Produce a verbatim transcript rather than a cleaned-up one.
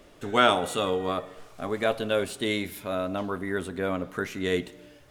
Well, so uh, we got to know Steve uh, a number of years ago and appreciate